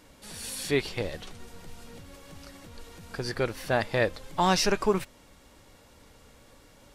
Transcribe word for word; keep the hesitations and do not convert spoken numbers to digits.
thick head. Because he's got a fat head. Oh, I should have called him